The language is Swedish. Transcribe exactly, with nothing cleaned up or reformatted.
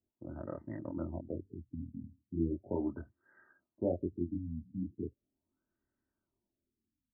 Den här lösningen då med den här Basic Code Graphic